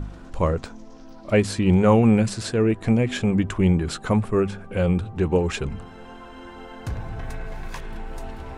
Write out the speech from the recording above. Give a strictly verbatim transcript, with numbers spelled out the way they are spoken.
part. I see no necessary connection between discomfort and devotion.